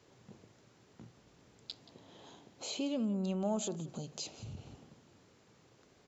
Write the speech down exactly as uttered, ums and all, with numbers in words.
фильм не может быть